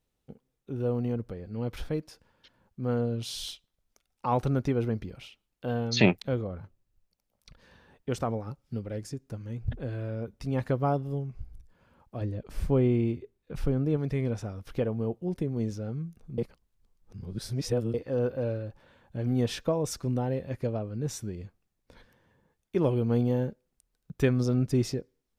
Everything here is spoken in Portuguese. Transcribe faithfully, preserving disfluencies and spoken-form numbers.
da União Europeia. Não é perfeito, mas há alternativas bem piores. Um, Sim. Agora, eu estava lá no Brexit também. Uh, tinha acabado... Olha, foi, foi um dia muito engraçado, porque era o meu último exame. O semestre, a, a, a minha escola secundária acabava nesse dia. E logo amanhã temos a notícia